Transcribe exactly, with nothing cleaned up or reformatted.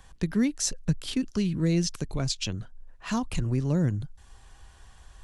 The Greeks acutely raised the question, how can we learn?